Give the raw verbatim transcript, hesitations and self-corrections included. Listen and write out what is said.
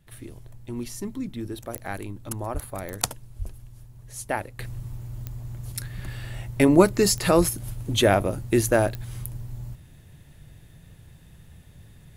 field. And we simply do this by adding a modifier, static. And what this tells Java is that